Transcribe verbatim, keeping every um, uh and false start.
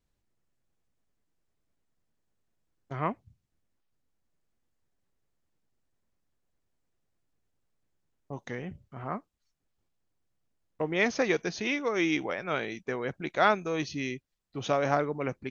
Ajá. Ok. Ajá. Comienza, yo te sigo y bueno, y te voy explicando y si tú sabes algo me lo explicas.